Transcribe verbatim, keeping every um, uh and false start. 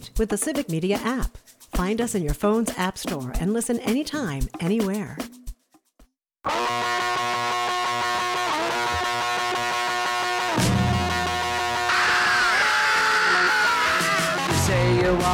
with the Civic Media app. Find us in your phone's app store and listen anytime, anywhere.